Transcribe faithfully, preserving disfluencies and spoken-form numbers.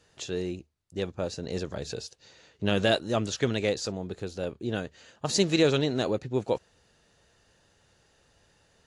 actually the other person is a racist. You know, that I'm discriminating against someone because they're, you know, I've seen videos on the internet where people have got